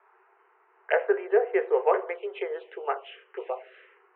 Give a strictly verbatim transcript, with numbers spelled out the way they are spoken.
As the leader, he has to avoid making changes too much, too fast.